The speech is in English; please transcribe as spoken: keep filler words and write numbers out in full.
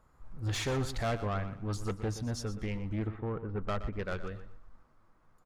The show's tagline was "The business of being beautiful is about to get ugly".